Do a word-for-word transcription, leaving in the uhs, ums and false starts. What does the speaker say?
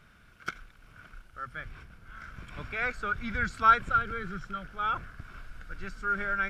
Perfect. Okay, so either slide sideways or snowplow, but just through here nice